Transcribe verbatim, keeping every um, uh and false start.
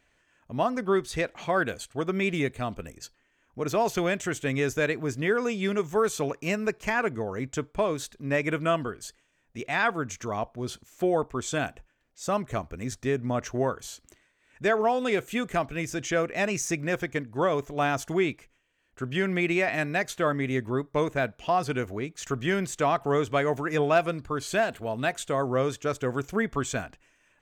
Among the groups hit hardest were the media companies. What is also interesting is that it was nearly universal in the category to post negative numbers. The average drop was four percent. Some companies did much worse. There were only a few companies that showed any significant growth last week. Tribune Media and Nexstar Media Group both had positive weeks. Tribune stock rose by over eleven percent, while Nexstar rose just over three percent.